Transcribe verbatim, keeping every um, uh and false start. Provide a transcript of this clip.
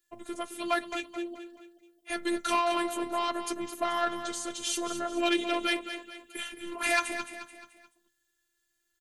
Because I feel like like have been calling for Robert to be fired in just such a short amount of money, you know they.